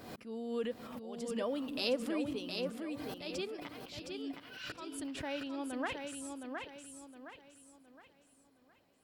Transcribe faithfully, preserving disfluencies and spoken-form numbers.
good, or just knowing everything, everything. They didn't actually concentrating on the race.